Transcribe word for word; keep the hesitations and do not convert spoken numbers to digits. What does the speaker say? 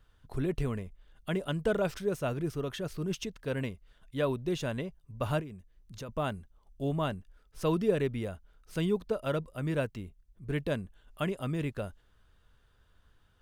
खुले ठेवणे आणि आंतरराष्ट्रीय सागरी सुरक्षा सुनिश्चित करणे या उद्देशाने Bahrain, Japan, Oman, Saudi Arabia, संयुक्त अरब अमिराती, ब्रिटन आणि अमेरिका